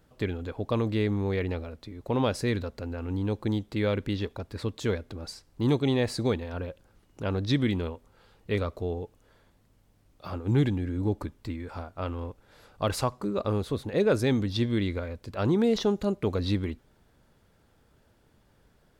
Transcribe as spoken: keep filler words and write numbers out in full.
ってるので他のゲームをやりながらという、この前セールだったんであの二の国っていう アールピージー を買ってそっちをやってます。二の国ねすごいね、あれあのジブリの絵がこうあのぬるぬる動くっていう、はい、あのあれ作画あのそうですね絵が全部ジブリがやっててアニメーション担当がジブリ